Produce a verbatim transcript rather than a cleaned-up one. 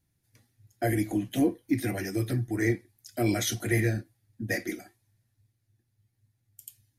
Agricultor i treballador temporer en la sucrera d'Épila.